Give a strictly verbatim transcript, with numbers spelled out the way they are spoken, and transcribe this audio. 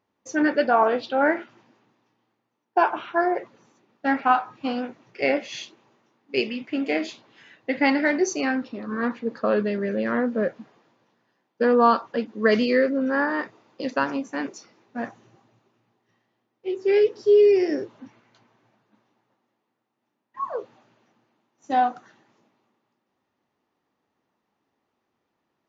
This one at the dollar store. Got hearts. They're hot pinkish, baby pinkish. They're kind of hard to see on camera for the color they really are, but they're a lot like reddier than that, if that makes sense. But it's very cute. So